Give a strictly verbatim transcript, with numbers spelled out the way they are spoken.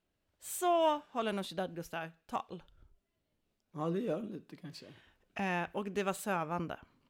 så håller Nooshi Dadgostar tal. Ja, det gör lite kanske. Eh, och det var sövande.